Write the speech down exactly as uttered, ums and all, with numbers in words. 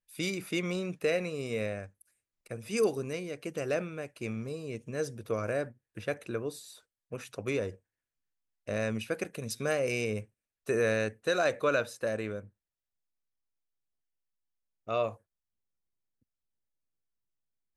في في مين تاني آه، كان في أغنية كده لما كمية ناس بتوع راب بشكل بص مش طبيعي. آه، مش فاكر كان اسمها ايه. ت- آه، طلع كولابس تقريبا. اه